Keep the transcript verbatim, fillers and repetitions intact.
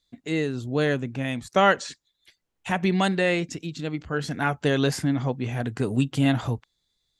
is where the game starts. Happy Monday to each and every person out there listening. I hope you had a good weekend. Hope